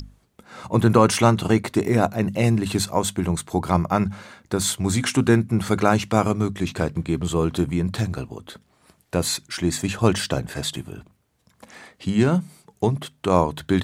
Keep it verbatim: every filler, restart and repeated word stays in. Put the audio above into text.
Und in Deutschland regte er ein ähnliches Ausbildungsprogramm an, das Musikstudenten vergleichbare Möglichkeiten geben sollte wie in Tanglewood, das Schleswig-Holstein-Festival. Hier und dort bildete